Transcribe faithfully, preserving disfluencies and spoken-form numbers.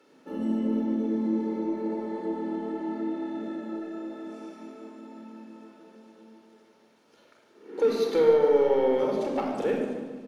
Questo nostro padre